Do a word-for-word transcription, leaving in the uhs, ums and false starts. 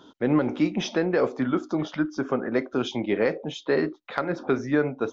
Wenn man Gegenstände auf die Lüftungsschlitze von elektrischen Geräten stellt, kann es passieren, dass